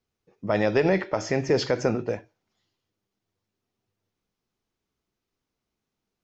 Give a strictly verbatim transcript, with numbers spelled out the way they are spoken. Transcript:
Baina denek pazientzia eskatzen dute.